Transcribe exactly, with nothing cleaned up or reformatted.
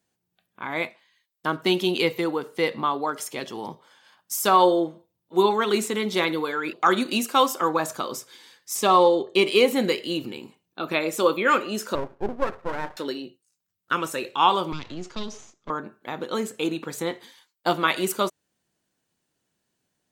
All right. I'm thinking if it would fit my work schedule. So we'll release it in January. Are you East Coast or West Coast? So it is in the evening. Okay. So if you're on East Coast, it'll work for actually, I'm going to say all of my East Coast, or at least eighty percent of my East Coast